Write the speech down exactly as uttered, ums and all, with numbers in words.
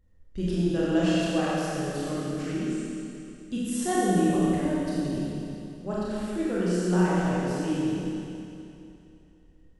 picking the luscious white stones from the trees, it suddenly occurred to me what a frivolous life I was leading.